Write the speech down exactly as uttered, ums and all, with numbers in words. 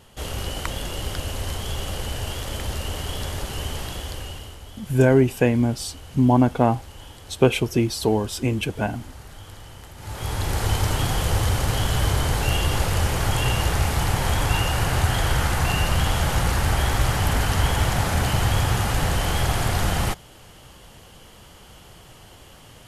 Very famous Monaka specialty stores in Japan.